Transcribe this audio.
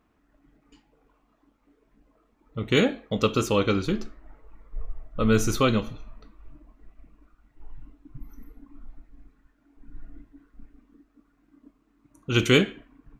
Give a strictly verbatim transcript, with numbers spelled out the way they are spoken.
Ok, on tape ça sur A K de suite. Ah mais c'est soigne en fait. J'ai tué.